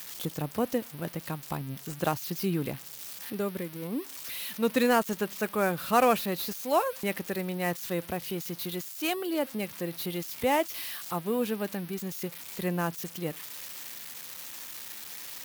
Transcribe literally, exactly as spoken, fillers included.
лет работы в этой компании. Здравствуйте, Юлия. Добрый день. Ну, тринадцать — это такое хорошее число. Некоторые меняют свои профессии через семь лет, некоторые через пять, а вы уже в этом бизнесе тринадцать лет.